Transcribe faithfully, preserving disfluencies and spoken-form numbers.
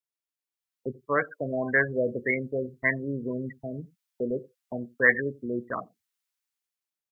Its first commanders were the painters Henry Wyndham Phillips and Frederick Layton.